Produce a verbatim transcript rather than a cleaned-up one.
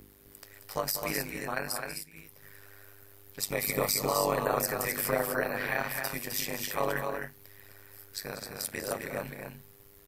plus speed and minus speed. Just make it go slow, and now it's going to take forever and a half to just change color. Just going to speed it up again.